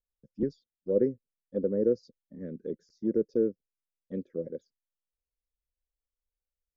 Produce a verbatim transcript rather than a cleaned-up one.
diffuse, bloody, edematous, and exudative enteritis.